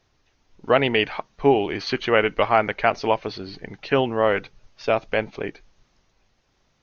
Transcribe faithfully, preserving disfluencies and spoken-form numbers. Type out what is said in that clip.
Runnymede Pool is situated behind the council offices in Kiln Road, South Benfleet.